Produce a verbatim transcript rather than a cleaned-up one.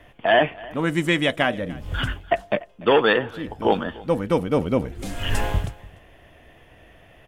Eh? Dove vivevi a Cagliari? Eh, eh, dove? Sì, come? Dove, dove, dove, dove?